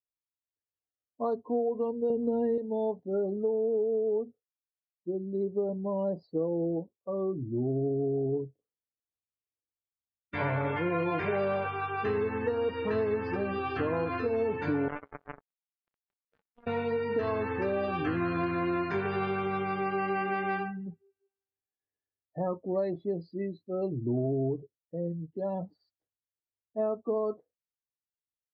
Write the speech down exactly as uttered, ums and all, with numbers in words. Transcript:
I called on the name of the Lord. Deliver my soul, O Lord. I will walk in the presence of the Lord and of the living. How gracious is the Lord and just. Our God